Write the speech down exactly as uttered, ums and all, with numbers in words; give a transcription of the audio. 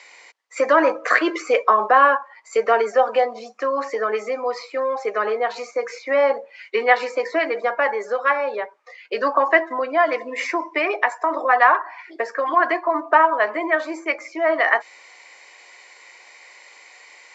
C'est dans les tripes, c'est en bas, c'est dans les organes vitaux, c'est dans les émotions, c'est dans l'énergie sexuelle. L'énergie sexuelle, elle ne vient pas des oreilles. Et donc, en fait, Monia, elle est venue choper à cet endroit-là, parce que moi, dès qu'on me parle d'énergie sexuelle,